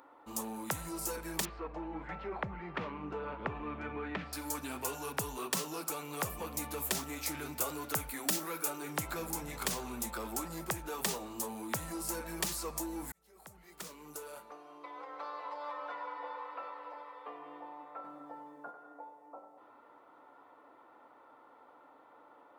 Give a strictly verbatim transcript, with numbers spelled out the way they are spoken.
Ну ее заберу с собой, Витя хулиган, да. В голове моей сегодня бала-бала-балаган. А в магнитофоне челентану треки ураганы. Никого не крал, никого не предавал. Но ее заберу с собой, Витя хулиган, да.